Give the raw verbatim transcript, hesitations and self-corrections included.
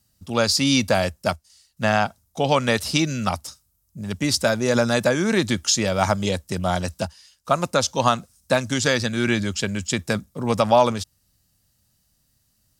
tulee siitä, että nämä kohonneet hinnat, niin ne pistää vielä näitä yrityksiä vähän miettimään, että kannattaisikohan tämän kyseisen yrityksen nyt sitten ruveta valmistamaan